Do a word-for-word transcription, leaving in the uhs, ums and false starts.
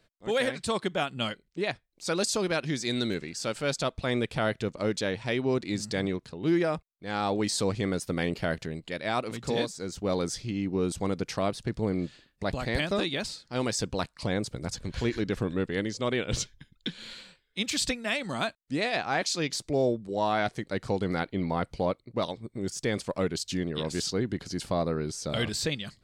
But okay. We're here to talk about Nope. Yeah. So let's talk about who's in the movie. So first up, playing the character of O J Haywood is mm-hmm. Daniel Kaluuya. Now, we saw him as the main character in Get Out, of we course, did. as well as he was one of the tribespeople in Black, Black Panther. Panther, yes. I almost said Black Klansman. That's a completely different movie, and he's not in it. Interesting name, right? Yeah, I actually explore why I think they called him that in my plot. Well, it stands for Otis Junior, yes. obviously, because his father is... Uh, Otis Senior